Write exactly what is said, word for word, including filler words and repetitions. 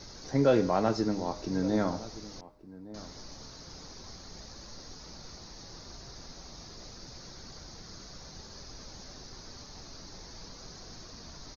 생각이 많아지는 것 같기는 해요.